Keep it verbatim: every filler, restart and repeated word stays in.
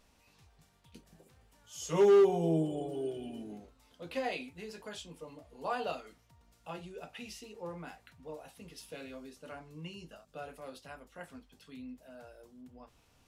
So, okay, here's a question from Lilo. Are you a P C or a Mac? Well, I think it's fairly obvious that I'm neither. But if I was to have a preference between uh, one,